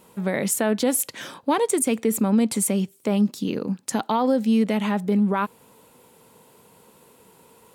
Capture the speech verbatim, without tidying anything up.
So just wanted to take this moment to say thank you to all of you that have been rocking